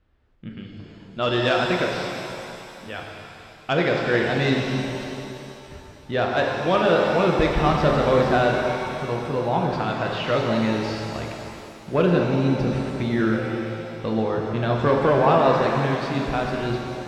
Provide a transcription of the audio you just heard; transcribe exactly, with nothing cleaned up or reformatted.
Mm-hmm. No, dude, yeah, I think that's, yeah, I think that's great. I mean, yeah, I, one of the, one of the big concepts I've always had for the, for the longest time I've had struggling is like, what does it mean to fear the Lord? You know, for for a while I was like, you know, see passages